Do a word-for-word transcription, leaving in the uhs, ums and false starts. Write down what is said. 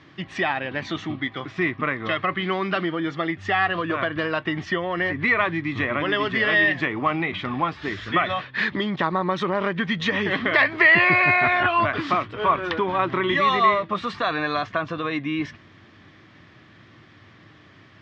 smaliziare adesso subito. Sì, prego. Cioè proprio in onda mi voglio smaliziare, voglio eh. perdere la tensione. Sì, di Radio D J, Radio Volevo D J, dire... Radio D J, One Nation, One Station. Vai. Minchia, mamma, sono a Radio D J. È vero! Beh, forza, forza. Tu altre libidini? Io posso stare nella stanza dove hai i dischi?